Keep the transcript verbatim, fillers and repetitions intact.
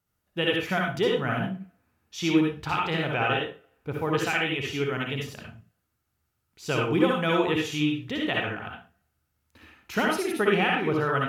that if Trump did run, she would talk to him about it before deciding if she would run against him. So we don't know if she did that or not. Trump seems pretty happy with her running